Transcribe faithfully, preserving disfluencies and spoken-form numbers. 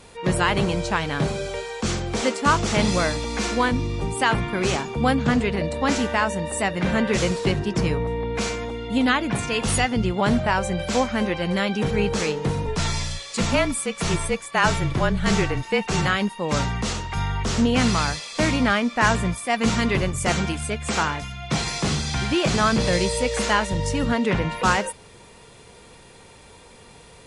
residing in China. The top ten were: one. South Korea, one hundred twenty thousand seven hundred fifty-two. United States, seventy-one thousand four hundred ninety-three. three. Japan, sixty-six thousand one hundred fifty-nine. four. Myanmar, thirty-nine thousand seven hundred seventy-six. five. Vietnam, thirty-six thousand two hundred five.